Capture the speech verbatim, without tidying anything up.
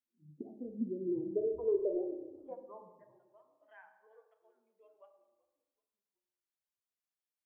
jàppale jigéen ñoom ba nga xamante ne seen doom def na ba ra loolu taxoon ñu doon wax